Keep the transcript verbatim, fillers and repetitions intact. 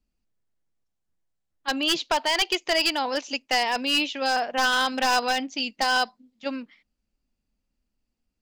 अमीश पता है ना किस तरह की नॉवेल्स लिखता है? अमीश व- राम रावण सीता, जो